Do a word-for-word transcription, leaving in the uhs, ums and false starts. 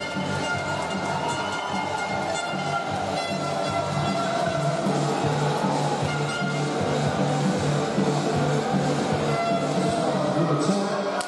Number ten.